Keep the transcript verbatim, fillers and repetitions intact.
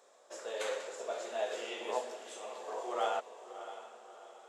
queste, queste paginelle. Sì, no? Procura